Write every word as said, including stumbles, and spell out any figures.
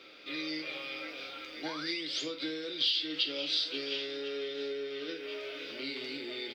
محیط و دل شکسته